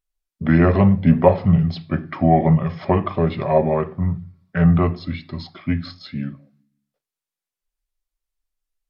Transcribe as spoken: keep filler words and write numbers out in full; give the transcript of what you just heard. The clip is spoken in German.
Während die Waffeninspektoren erfolgreich arbeiten, ändert sich das Kriegsziel.